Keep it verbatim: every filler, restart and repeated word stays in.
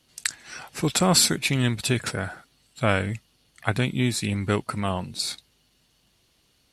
For task switching in particular, though, I don't use the inbuilt commands.